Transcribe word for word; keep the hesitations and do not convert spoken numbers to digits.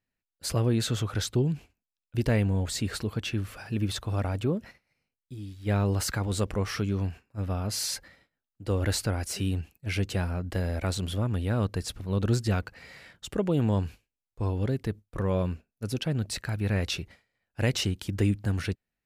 Слава Ісусу Христу! Вітаємо всіх слухачів Львівського радіо, і я ласкаво запрошую вас до ресторації життя, де разом з вами я, отець Павло Дроздяк, спробуємо поговорити про надзвичайно цікаві речі, речі, які дають нам життя.